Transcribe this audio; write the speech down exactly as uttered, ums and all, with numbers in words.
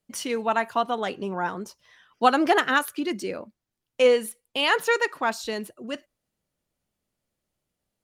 to what I call the lightning round. What I'm going to ask you to do is answer the questions with